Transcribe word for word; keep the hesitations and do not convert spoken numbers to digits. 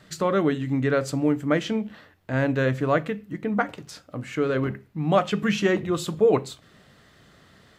Kickstarter where you can get out some more information, and uh, if you like it, you can back it. I'm sure they would much appreciate your support.